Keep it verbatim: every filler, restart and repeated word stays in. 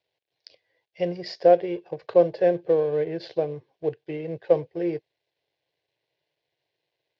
Any study of contemporary Islam would be incomplete.